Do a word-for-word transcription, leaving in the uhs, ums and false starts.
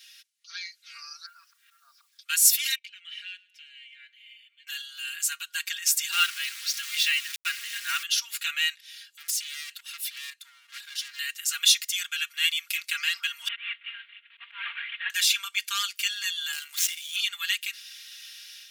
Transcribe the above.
بس في هيك لمحات يعني من اذا بدك الازدهار بين مزدوجين الفن، يعني عم نشوف كمان امسيات وحفلات ومهرجانات اذا مش كتير بلبنان يمكن كمان بالمحيط، يعني هذا الشيء ما بيطال كل الموسيقيين، ولكن